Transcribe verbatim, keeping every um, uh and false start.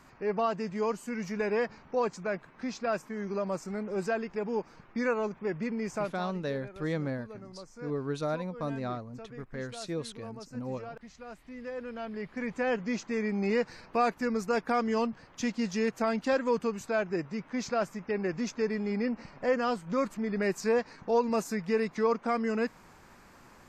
e, vaat ediyor sürücülere. Bu açıdan kış lastiği uygulamasının özellikle bu bir Aralık ve bir Nisan found there three Americans who were residing upon the island to prepare sealskins and oil. Kış lastiğiyle en önemli kriter diş derinliği. Baktığımızda kamyon, çekici, tanker ve otobüslerde kış lastiklerinde diş derinliğinin en az dört milimetre olması gerekiyor. Kamyonet